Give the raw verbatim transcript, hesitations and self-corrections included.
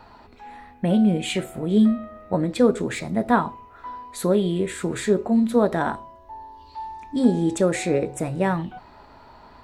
美女是福音，我们救主神的道，所以属世工作的意义就是怎样